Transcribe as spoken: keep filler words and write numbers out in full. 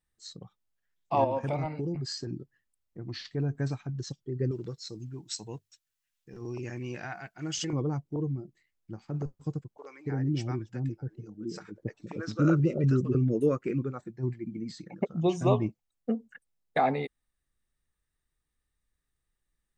الصراحة. يعني اه اه بحب ألعب فعلا. كورة، بس المشكلة كذا حد صاحبي جاله رباط صليبي وإصابات. ويعني أ- أ- أنا عشان لما بلعب كورة ما، لو حد خطف الكورة مني كورة عادي مني مش عادي بعمل مش بعمل تاكل تاكل عليه أو عليه أو بنسحب، لكن بالتاكل، في ناس لكن في ناس بقى بي- بقى بي- بتاخد الموضوع كأنه بيلعب في الدوري الإنجليزي يعني، فمش فاهم بالظبط. ليه. يعني